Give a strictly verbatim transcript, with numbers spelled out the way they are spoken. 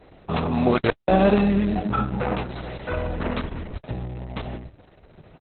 Mulheres